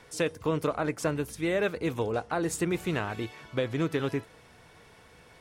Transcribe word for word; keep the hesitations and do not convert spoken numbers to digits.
set contro Alexander Zverev e vola alle semifinali. Benvenuti a Notizie.